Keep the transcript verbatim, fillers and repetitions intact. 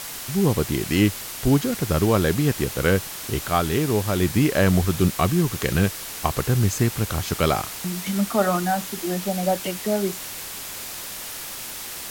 වූ අවධියේදී පූජාට දරුවා ලැබී ඇති අතර ඒ කාලේ රෝහලේදී ඇය මුහුණ දුන් අභියෝග ගැන අපට මෙසේ ප්‍රකාශ කළා. මෙම කොරෝනා සිටුේෂන් එකත් එක්ක